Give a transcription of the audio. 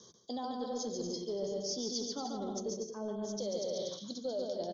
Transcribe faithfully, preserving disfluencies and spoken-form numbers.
Another president who sees prominence as Alan Sturge, woodworker,